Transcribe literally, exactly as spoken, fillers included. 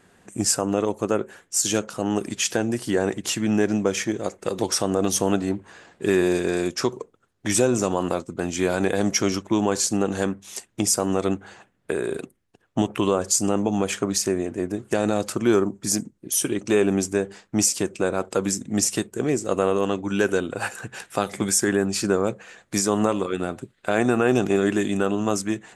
insanlara o kadar sıcakkanlı içtendi ki, yani iki binlerin başı hatta doksanların sonu diyeyim. Ee, çok güzel zamanlardı bence, yani hem çocukluğum açısından hem insanların e, mutluluğu açısından bambaşka bir seviyedeydi. Yani hatırlıyorum, bizim sürekli elimizde misketler, hatta biz misket demeyiz, Adana'da ona gulle derler. Farklı bir söylenişi de var. Biz onlarla oynardık. Aynen aynen, öyle inanılmaz bir